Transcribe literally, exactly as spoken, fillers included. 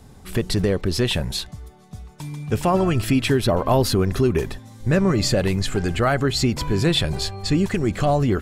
fit to their positions. The following features are also included: memory settings for the driver's seat's positions, so you can recall your